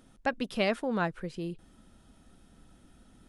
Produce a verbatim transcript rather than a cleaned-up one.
But be careful, my pretty.